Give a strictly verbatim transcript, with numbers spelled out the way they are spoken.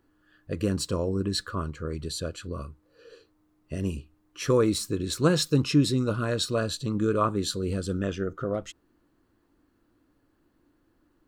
against all that is contrary to such love. Any choice that is less than choosing the highest lasting good obviously has a measure of corruption.